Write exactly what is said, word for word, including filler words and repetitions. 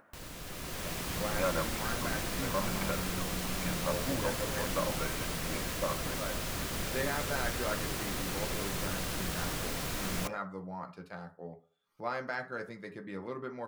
They have that, I feel like, in safety. Both those guys can tackle. They have the want to tackle. Linebacker, I think they could be a little bit more